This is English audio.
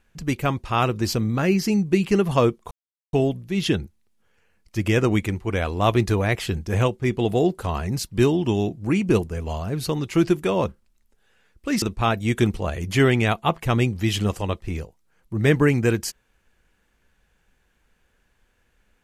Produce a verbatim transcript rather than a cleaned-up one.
to become part of this amazing beacon of hope called Vision. Together we can put our love into action to help people of all kinds build or rebuild their lives on the truth of God. Please the part you can play during our upcoming Vision-a-thon appeal, remembering that it's